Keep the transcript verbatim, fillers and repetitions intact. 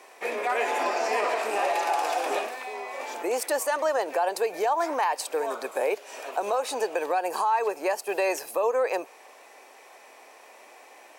These two assemblymen got into a yelling match during the debate. Emotions had been running high with yesterday's voter imp